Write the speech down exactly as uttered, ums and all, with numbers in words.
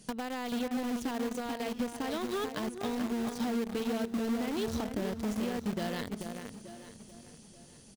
پیامبر علی بن رضا علیه السلام هم از آن روزهای به یاد ماندنی خاطرات زیادی دارند.